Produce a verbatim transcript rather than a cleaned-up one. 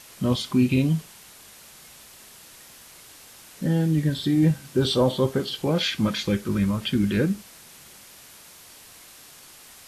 no squeaking. And you can see this also fits flush, much like the Limo two did.